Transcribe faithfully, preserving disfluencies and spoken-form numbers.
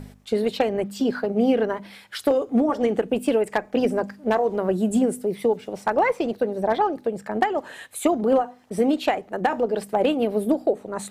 чрезвычайно тихо, мирно, что можно интерпретировать как признак народного единства и всеобщего согласия, никто не возражал, никто не скандалил, все было замечательно, да, благорастворение воздухов у нас